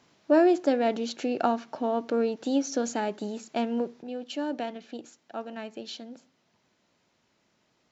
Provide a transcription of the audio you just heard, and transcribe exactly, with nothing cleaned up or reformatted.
Where IS The Registry of Co Operative Societies and Mutual Benefits Organisations